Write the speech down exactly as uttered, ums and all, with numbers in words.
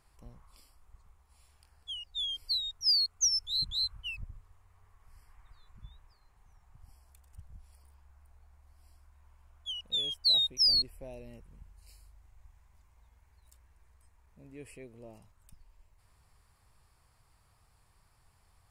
Esse tá ficando diferente. Um dia eu chego lá.